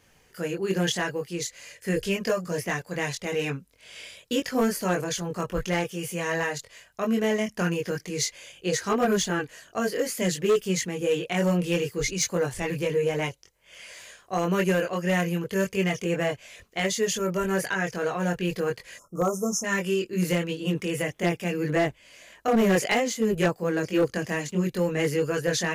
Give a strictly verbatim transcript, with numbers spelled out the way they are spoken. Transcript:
újdonságok is, főként a gazdálkodás terén. Itthon Szarvason kapott lelkészi állást, ami mellett tanított is, és hamarosan az összes Békés megyei evangélikus iskola felügyelője lett. A magyar agrárium történetébe elsősorban az általa alapított Gazdasági Üzemi Intézettel került be, amely az első gyakorlati oktatást nyújtó mezőgazdaság